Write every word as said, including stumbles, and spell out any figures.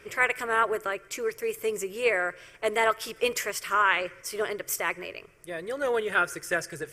and try to come out with like two or three things a year, and that'll keep interest high so you don't end up stagnating. Yeah, and you'll know when you have success because it